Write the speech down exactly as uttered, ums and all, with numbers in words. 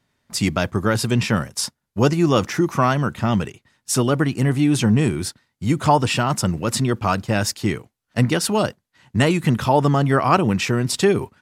To you by Progressive Insurance. Whether you love true crime or comedy, celebrity interviews or news, you call the shots on what's in your podcast queue. And guess what? Now you can call them on your auto insurance too